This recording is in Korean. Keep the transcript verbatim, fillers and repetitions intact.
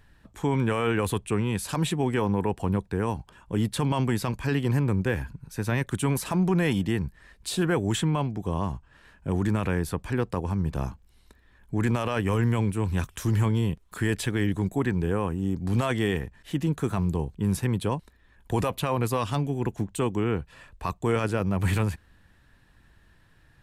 작품 열여섯 종이 삼십오 개 언어로 번역되어 이천만 부 이상 팔리긴 했는데 세상에 그중 삼분의 일인 칠백오십만 부가 우리나라에서 팔렸다고 합니다. 우리나라 열 명 중 약 두 명이 그의 책을 읽은 꼴인데요. 이 문학의 히딩크 감독인 셈이죠. 보답 차원에서 한국으로 국적을 바꿔야 하지 않나 뭐 이런